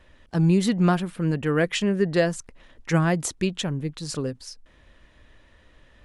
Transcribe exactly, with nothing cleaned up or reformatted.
A muted mutter from the direction of the desk dried speech on Victor's lips.